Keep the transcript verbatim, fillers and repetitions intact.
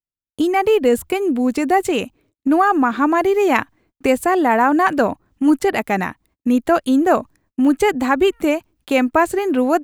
ᱤᱧ ᱟᱹᱰᱤ ᱨᱟᱹᱥᱠᱟᱹᱧ ᱵᱩᱡᱷ ᱮᱫᱟ ᱡᱮ ᱱᱚᱶᱟ ᱢᱟᱦᱟᱢᱟᱹᱨᱤ ᱨᱮᱭᱟᱜ ᱛᱮᱥᱟᱨ ᱞᱟᱲᱟᱣᱱᱟᱜ ᱫᱚ ᱢᱩᱪᱟᱹᱫ ᱟᱠᱟᱱᱟ ᱾ ᱱᱤᱛᱚᱜ ᱤᱧ ᱫᱚ ᱢᱩᱪᱟᱹᱫ ᱫᱷᱟᱹᱵᱤᱡᱛᱮ ᱠᱮᱢᱯᱟᱥ ᱨᱮᱧ ᱨᱩᱣᱟᱹᱲ